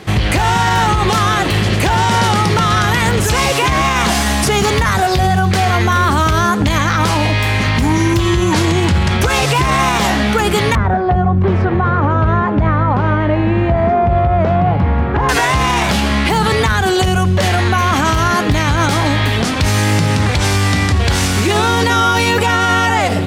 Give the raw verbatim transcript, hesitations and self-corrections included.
Come on, come on and take it. Take a night, a little bit of my heart now. Ooh, break it, break it, not a little piece of my heart now, honey. Yeah. Heaven, heaven, not a little bit of my heart now. You know you got it.